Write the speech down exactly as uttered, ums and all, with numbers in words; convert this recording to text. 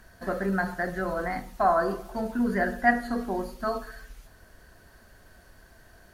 la sua prima stagione, poi concluse al terzo posto